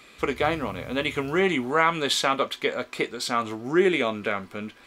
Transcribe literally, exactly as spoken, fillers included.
put a gainer on it, and then you can really ram this sound up to get a kit that sounds really undampened